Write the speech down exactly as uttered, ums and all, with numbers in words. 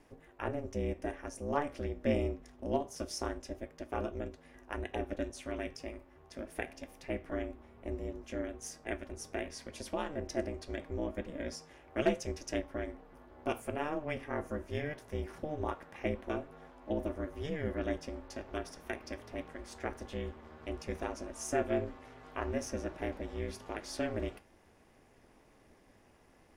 And indeed, there has likely been lots of scientific development and evidence relating to effective tapering in the endurance evidence space, which is why I'm intending to make more videos relating to tapering. But for now, we have reviewed the hallmark paper, or the review relating to most effective tapering strategy in two thousand seven, and this is a paper used by so many